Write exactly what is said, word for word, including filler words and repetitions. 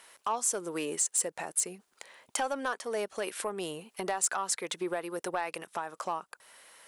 "Also, Louise," said Patsy, "tell them not to lay a plate for me, and ask Oscar to be ready with the wagon at five o'clock."